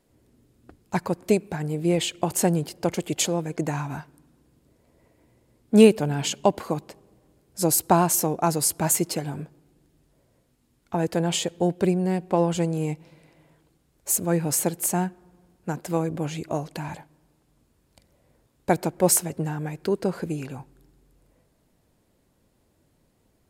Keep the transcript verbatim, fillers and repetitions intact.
Ako Ty, Pane, vieš oceniť to, čo Ti človek dáva. Nie je to náš obchod so spásou a so Spasiteľom, ale je to naše úprimné položenie svojho srdca na Tvoj Boží oltár. Preto posväť nám aj túto chvíľu.